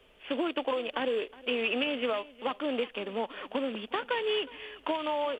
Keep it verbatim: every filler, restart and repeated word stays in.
すごいところにあるっていうイメージは湧くんですけれども、この三鷹にこの